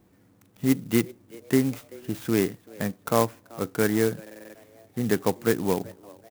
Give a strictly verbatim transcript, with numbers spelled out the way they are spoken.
he did things his way and carved a career in the corporate world